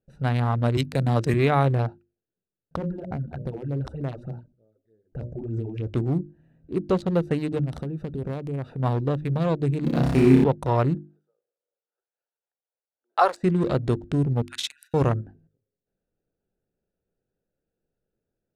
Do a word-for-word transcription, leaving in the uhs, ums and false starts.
أثناء عملي كناظر أعلى. قبل أن أتولى الخلافة، تقول زوجته، اتصل سيدنا الخليفة الرابع رحمه الله في مرضه الأخير وقال: أرسلوا الدكتور مبشر فورا.